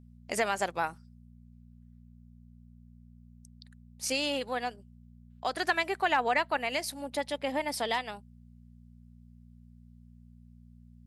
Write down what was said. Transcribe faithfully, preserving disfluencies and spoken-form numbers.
Ese es más zarpado. Sí, bueno, otro también que colabora con él es un muchacho que es venezolano.